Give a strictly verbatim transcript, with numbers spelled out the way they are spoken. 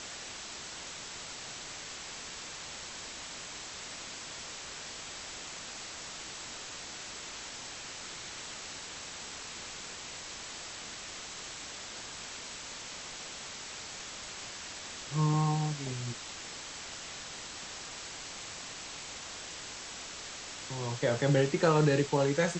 Oh, oke oke. Berarti kalau dari kualitas